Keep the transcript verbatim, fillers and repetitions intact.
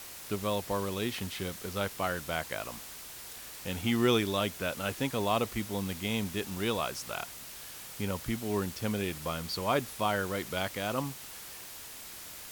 develop our relationship is I fired back at him. And he really liked that. And I think a lot of people in the game didn't realize that. You know, people were intimidated by him. So I'd fire right back at him.